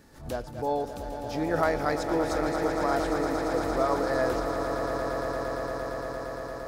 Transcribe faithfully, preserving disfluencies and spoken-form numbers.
That's both junior high and high school Sunday school classrooms as well as